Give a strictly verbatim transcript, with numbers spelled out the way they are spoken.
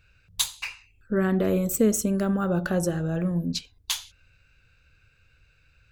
Rwanda y'ensi esingamu abakazi abalungi.